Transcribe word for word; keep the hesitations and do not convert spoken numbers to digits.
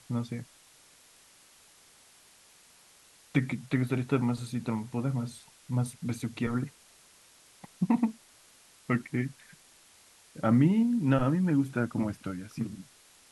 No sé. ¿Te, qui- te gustaría estar más así trompuda, más, más besuqueable? Ok. A mí, no, a mí me gusta como estoy, así.